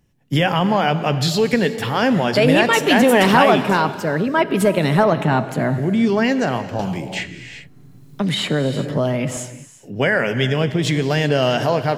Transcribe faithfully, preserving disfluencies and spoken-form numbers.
Yeah, I'm I'm just looking at time-wise. I mean, he might be doing a helicopter. He might be taking a helicopter. Where do you land that on Palm Beach? I'm sure there's a place. Where? I mean, the only place you could land a helicopter